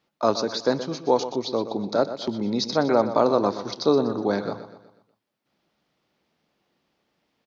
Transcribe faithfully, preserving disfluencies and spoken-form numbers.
Els extensos boscos del comtat subministren gran part de la fusta de Noruega.